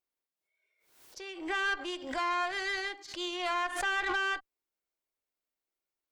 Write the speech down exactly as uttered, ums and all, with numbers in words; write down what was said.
Cigga vigga öcski a szarvat,